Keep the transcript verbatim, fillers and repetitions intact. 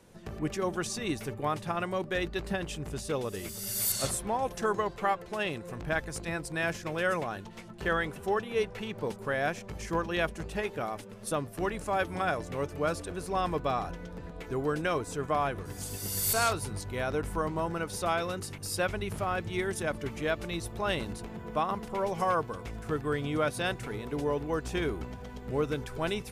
which oversees the Guantanamo Bay Detention Facility. A small turboprop plane from Pakistan's national airline carrying forty-eight people crashed shortly after takeoff some forty-five miles northwest of Islamabad. There were no survivors. Thousands gathered for a moment of silence seventy-five years after Japanese planes bombed Pearl Harbor, triggering U S entry into World War Two. More than twenty-three